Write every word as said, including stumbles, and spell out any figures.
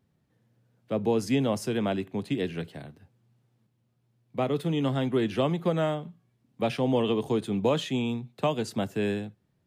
و بازی ناصر ملک مطیع اجرا کرده. براتون این آهنگ رو اجرا میکنم و شما مراقب خودتون باشین تا قسمت